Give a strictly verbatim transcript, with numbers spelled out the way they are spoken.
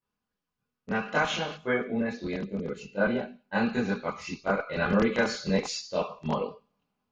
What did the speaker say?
Natasha fue una estudiante universitaria antes de participar en America's Next Top Model.